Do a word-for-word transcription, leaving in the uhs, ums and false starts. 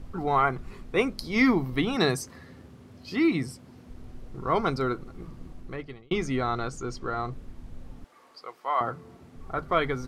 one. Thank you, Venus. Jeez. Romans are making it easy on us this round. So far. That's probably because